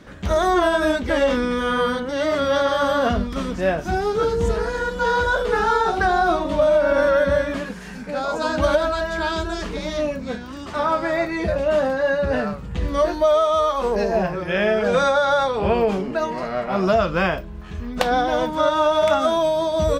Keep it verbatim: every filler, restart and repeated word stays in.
Yeah. Already heard. No more. Yeah. Yeah. Oh, no more. I love that. No more.